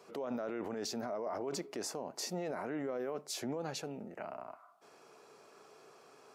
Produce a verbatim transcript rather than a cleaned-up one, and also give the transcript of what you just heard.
또한 나를 보내신 아버지께서 친히 나를 위하여 증언하셨느니라.